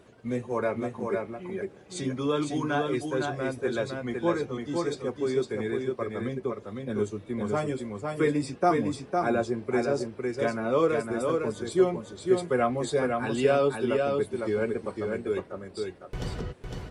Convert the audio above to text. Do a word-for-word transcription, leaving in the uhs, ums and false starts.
mejorar, mejorar la competitividad. Sin duda alguna, esta es una de las mejores noticias que ha podido tener el departamento en los últimos años. Felicitamos a las empresas ganadoras de esta concesión, que esperamos sean aliados de la competitividad del departamento de Caldas.